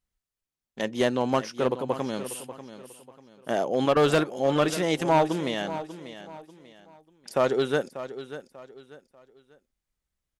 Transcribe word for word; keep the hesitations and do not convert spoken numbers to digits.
Yani diğer normal yani çocuklara bakıp bakamıyor musun? He, onlara özel, onlar için eğitim aldın mı yani? Sadece özel, sadece özel, sadece özel, sadece özel.